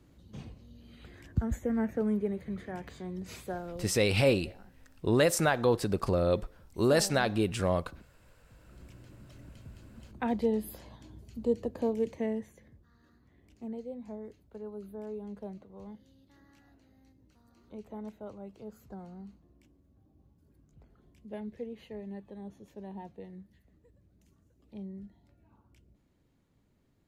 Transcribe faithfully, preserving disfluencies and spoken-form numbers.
I'm still not feeling any contractions, so... To say, hey, yeah. let's not go to the club. Let's yeah. not get drunk. I just did the COVID test, and it didn't hurt, but it was very uncomfortable. It kind of felt like it stung. But I'm pretty sure nothing else is going to happen in